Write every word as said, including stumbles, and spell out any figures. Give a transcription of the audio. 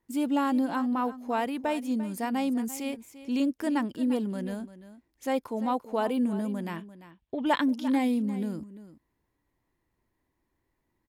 जेब्लानो आं मावख'आरि बायदि नुजानाय मोनसे लिंक गोनां इमेल मोनो, जायखौ मावख'आरि नुनो मोना, अब्ला आं गिनाय मोनो।